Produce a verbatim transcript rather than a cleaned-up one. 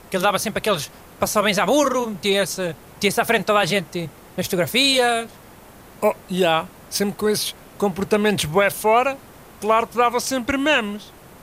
que ele dava sempre aqueles passabens a burro, metia-se metia-se à frente de toda a gente nas fotografias. Oh, já, yeah. Sempre com esses comportamentos bué fora, claro que dava sempre memes.